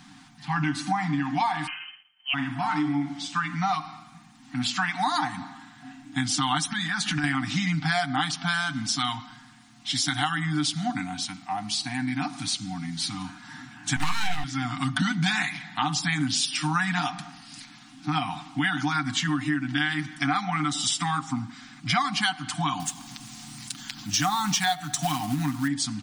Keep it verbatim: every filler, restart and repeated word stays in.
It's hard to explain to your wife why your body won't straighten up in a straight line. And so I spent yesterday on a heating pad, an ice pad, and so she said, how are you this morning? I said, I'm standing up this morning. So today was a, a good day. I'm standing straight up. So we are glad that you are here today. And I wanted us to start from John chapter twelve. John chapter twelve. I want to read some